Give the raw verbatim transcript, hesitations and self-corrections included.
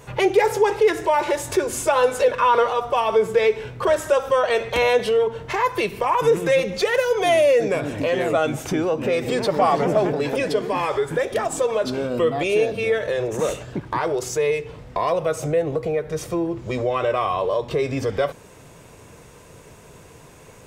And guess what? He has brought his two sons in honor of Father's Day, Christopher and Andrew. Happy Father's Day, gentlemen! And sons too, okay? Future fathers, hopefully, future fathers. Thank y'all so much yeah, for being yet, here. And look, I will say, all of us men looking at this food, we want it all, okay? These are definitely